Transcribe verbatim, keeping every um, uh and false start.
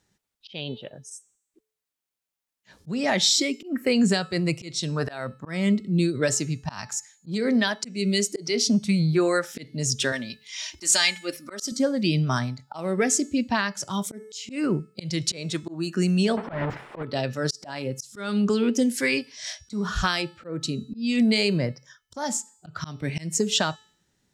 changes. We are shaking things up in the kitchen with our brand new recipe packs. You're not to be missed addition to your fitness journey. Designed with versatility in mind, our recipe packs offer two interchangeable weekly meal plans for diverse diets, from gluten-free to high protein, you name it, plus a comprehensive shopping